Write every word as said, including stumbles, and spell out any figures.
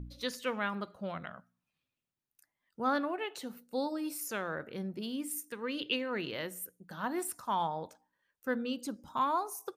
just around the corner. Well, in order to fully serve in these three areas, God has called for me to pause the